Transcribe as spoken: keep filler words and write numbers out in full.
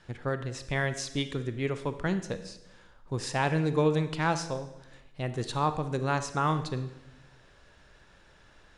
had heard his parents speak of the beautiful princess who sat in the golden castle at the top of the glass mountain